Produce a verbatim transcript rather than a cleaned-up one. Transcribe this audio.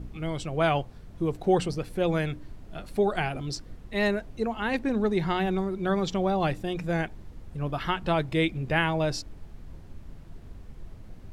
Nerlens Noel, who, of course, was the fill-in uh, for Adams. And, you know, I've been really high on Nerlens Noel. I think that, you know, the hot dog gate in Dallas,